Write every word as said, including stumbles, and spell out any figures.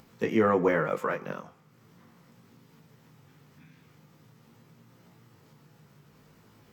that you're aware of right now?